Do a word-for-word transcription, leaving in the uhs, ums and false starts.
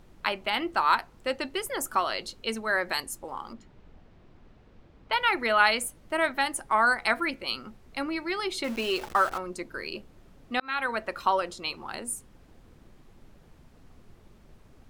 I then thought that the business college is where events belonged. Then I realized that events are everything, and we really should be our own degree, no matter what the college name was.